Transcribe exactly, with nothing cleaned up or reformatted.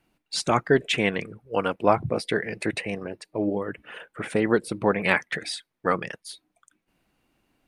Stockard Channing won a Blockbuster Entertainment Award for Favorite Supporting Actress, Romance.